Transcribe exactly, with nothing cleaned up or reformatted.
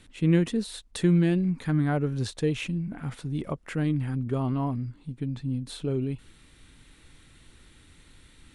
She noticed two men coming out of the station after the up train had gone on. He continued slowly.